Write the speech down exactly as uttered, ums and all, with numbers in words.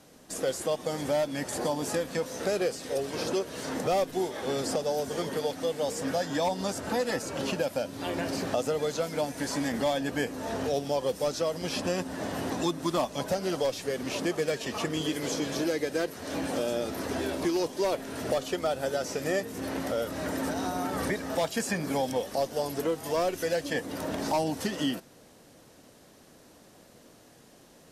Verstappen və Meksikalı Sergio Perez olmuşdu və bu e, sadaladığım pilotlar arasında yalnız Perez iki dəfə Azərbaycan Grand Prix'sinin qalibi olmağı bacarmışdı. Bu, bu da ötən il baş vermişdi. Belə ki, iki min iyirmi üçüncü ilə qədər e, pilotlar Bakı mərhələsini e, bir Bakı sindromu adlandırırdılar. Belə ki, altı il